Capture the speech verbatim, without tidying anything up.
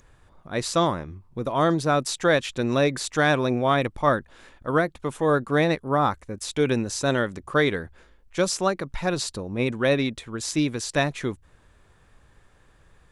I saw him, with arms outstretched and legs straddling wide apart, erect before a granite rock that stood in the center of the crater, just like a pedestal made ready to receive a statue of